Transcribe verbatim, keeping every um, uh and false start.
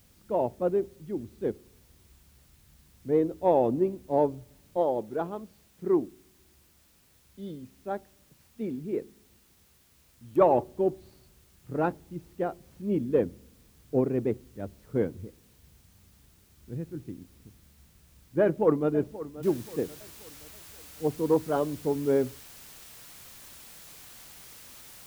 skapade Josef med en aning av Abrahams tro, Isaks stillhet, Jakobs praktiska snille och Rebeckas skönhet. Det är så fint. Där formades Josef och står då fram som